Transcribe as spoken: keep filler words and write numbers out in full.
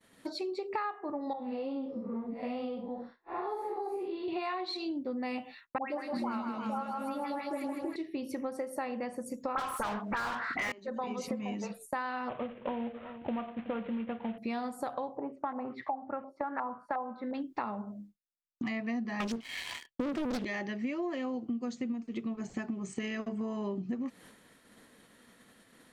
te indicar por um momento, por um tempo, para você conseguir ir reagindo, né? Mas assim, sozinha vai ser muito difícil você sair dessa situação, tá? É, é bom você mesmo. conversar ou, ou com uma pessoa de muita confiança, ou principalmente com um profissional de saúde mental. É verdade. Muito obrigada, viu? Eu gostei muito de conversar com você. Eu vou... Eu vou...